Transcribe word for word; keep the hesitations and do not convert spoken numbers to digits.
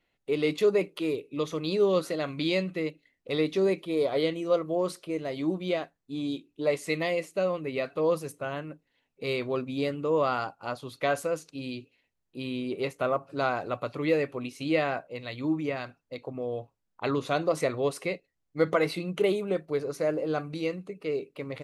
El hecho de que los sonidos, el ambiente, el hecho de que hayan ido al bosque, la lluvia y la escena esta donde ya todos están eh, volviendo a, a sus casas y, y está la, la, la patrulla de policía en la lluvia, eh, como aluzando hacia el bosque, me pareció increíble, pues, o sea, el, el ambiente que, que me